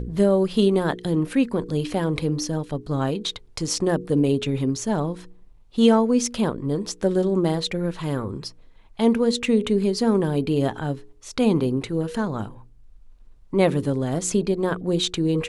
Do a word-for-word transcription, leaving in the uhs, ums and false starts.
Though he not unfrequently found himself obliged to snub the Major himself, he always countenanced the little master of hounds, and was true to his own idea of standing to a fellow. Nevertheless, he did not wish to introduce